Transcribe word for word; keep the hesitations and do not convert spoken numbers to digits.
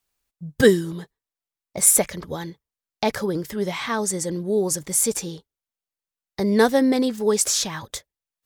Boom! A second one, echoing through the houses and walls of the city. Another many-voiced shout.